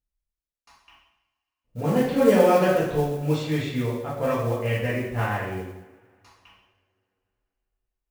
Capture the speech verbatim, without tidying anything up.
Mwanake ũrĩa wa gatatũ mũciĩ ũcio akoragwo e ndagĩtarĩ.